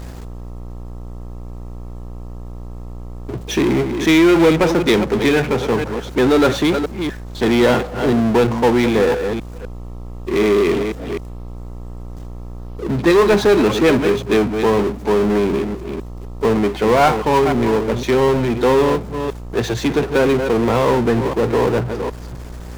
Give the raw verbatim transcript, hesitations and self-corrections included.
Sí, sí, buen pasatiempo, tienes razón. Viéndolo así, sería un buen hobby leer. Eh, tengo que hacerlo siempre, este, por, por, mi, por mi trabajo, mi vocación y todo. Necesito estar informado veinticuatro horas.